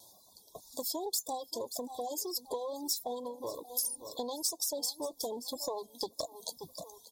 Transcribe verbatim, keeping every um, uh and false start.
The film's title comprises Boland's final words, an unsuccessful attempt to hold the dot.